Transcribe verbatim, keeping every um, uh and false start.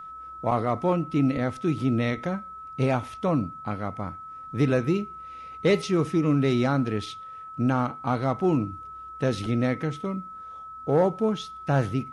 Ο αγαπών την εαυτού γυναίκα εαυτόν αγαπά. Δηλαδή έτσι οφείλουν, λέει, οι άντρες να αγαπούν τας γυναίκας των όπως τα δικά